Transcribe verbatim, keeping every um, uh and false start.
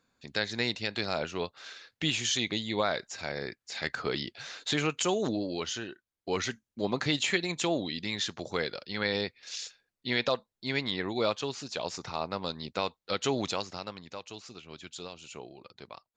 但是那一天对他来说，必须是一个意外才才可以。所以说周五我是我是我们可以确定周五一定是不会的，因为因为到因为你如果要周四绞死他，那么你到呃周五绞死他，那么你到周四的时候就知道是周五了，对吧？